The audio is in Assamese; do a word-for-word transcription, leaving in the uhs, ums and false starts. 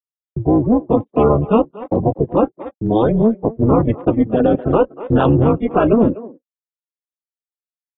বহু কষ্টৰ অন্তত অৱশেষত মই মোৰ সপোনৰ বিশ্ববিদ্যালয়খনত নামভৰ্তি পালো।